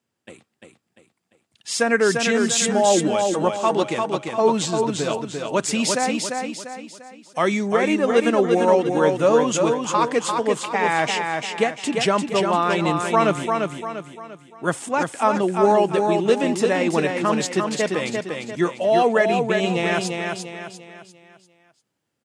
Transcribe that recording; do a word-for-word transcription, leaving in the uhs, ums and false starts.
Senator, Senator Jim, Jim Smallwood, Smallwood, a Republican, Republican opposes, opposes the, bill. the bill. What's he say? Are you ready to live in a world where those with pockets full of cash get to jump the line in front of you? Reflect on the world that we live in today when it comes to tipping. You're already being asked.